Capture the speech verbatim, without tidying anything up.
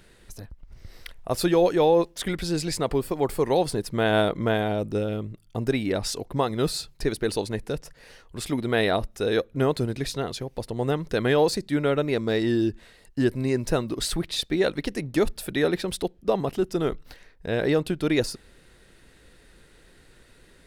Alltså jag, jag skulle precis lyssna på för, vårt förra avsnitt med, med Andreas och Magnus, tv-spelsavsnittet. Och då slog det mig att, jag, nu har jag inte hunnit lyssna än så jag hoppas de har nämnt det. Men jag sitter ju och nördar ner mig i, i ett Nintendo Switch-spel, vilket är gött för det har liksom stått dammat lite nu. Jag är inte ute och reser.